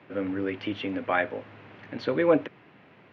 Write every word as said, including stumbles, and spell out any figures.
of him really teaching the Bible. And so we went